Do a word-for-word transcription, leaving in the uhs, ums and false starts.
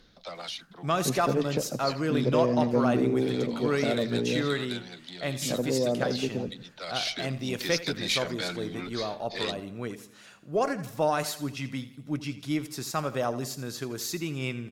Most governments are really not operating with the degree of maturity and sophistication uh, and the effectiveness, obviously, that you are operating with. What advice would you be would you give to some of our listeners who are sitting in